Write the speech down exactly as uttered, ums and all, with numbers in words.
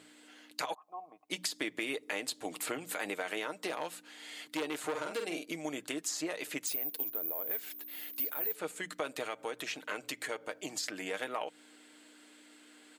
Taucht nun mit X B B eins Punkt fünf eine Variante auf, die eine vorhandene Immunität sehr effizient unterläuft, die alle verfügbaren therapeutischen Antikörper ins Leere laufen